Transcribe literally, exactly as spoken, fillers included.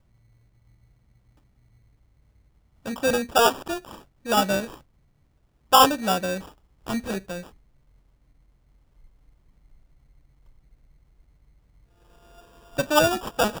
including plastics, leathers, solid leathers, and papers. The